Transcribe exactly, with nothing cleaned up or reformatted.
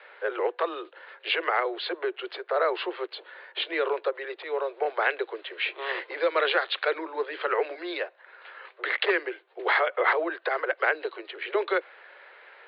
العطل جمعه وسبت وتيترا وشفت شنو هي الرونتابيليتي وروندمون ما عندك وتمشي. اذا ما رجعتش قانون الوظيفه العموميه بالكامل وحاولت تعمل ما عندك وتمشي. دونك